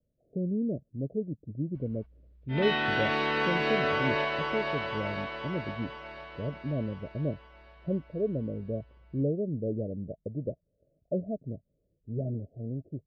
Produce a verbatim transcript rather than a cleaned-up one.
ꯁꯣꯅꯤꯅ ꯃꯈꯣꯏꯒꯤ ꯇꯤꯚꯤꯒꯤꯗꯃꯛ ꯂꯧꯈꯤꯕ ꯁꯦꯟꯐꯝ ꯑꯗꯨ ꯑꯇꯣꯞꯄ ꯕ꯭ꯔꯥꯟ ꯑꯃꯗꯒꯤ ꯆꯞ ꯃꯥꯟꯅꯕ ꯑꯃ ꯍꯟꯊꯕ ꯃꯃꯜꯗ ꯂꯧꯔꯝꯕ ꯌꯥꯔꯝꯕ ꯑꯗꯨꯗ ꯑꯩꯍꯥꯛꯅ ꯌꯥꯝꯅ ꯁꯥꯎꯅꯤꯡꯈꯤ꯫